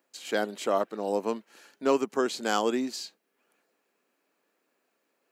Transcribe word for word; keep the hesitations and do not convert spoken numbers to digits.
Shannon Sharpe and all of them, know the personalities.